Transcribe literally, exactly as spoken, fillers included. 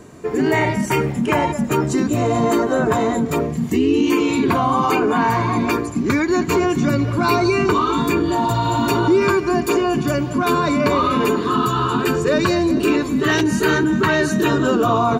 Let's get together and feel alright. Hear the children crying, one love. Hear the children crying, one heart. Saying give thanks and praise to the Lord.